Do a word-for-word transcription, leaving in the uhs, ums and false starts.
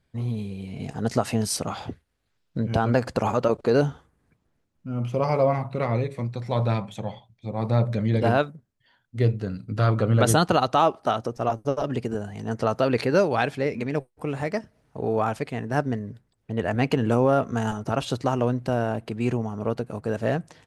يعني هنطلع فين الصراحة؟ انت عندك اقتراحات او كده؟ يعني بصراحة لو أنا هقترح عليك فأنت تطلع دهب. بصراحة بصراحة دهب جميلة جدا. دهب. جدا دهب جميلة بس انا جدا. طلعتها طلعت- طلعتها قبل كده، يعني انا طلعتها قبل كده وعارف ليه جميلة وكل حاجة. وعلى فكرة يعني دهب من من الاماكن اللي هو ما تعرفش تطلع لو انت كبير ومع مراتك او كده، فاهم؟